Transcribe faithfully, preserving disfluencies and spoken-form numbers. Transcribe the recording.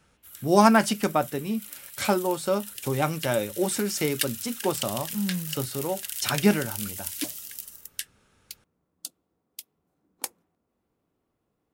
뭐 하나 지켜봤더니 칼로서 조향자의 옷을 세 번 찢고서 음. 스스로 자결을 합니다.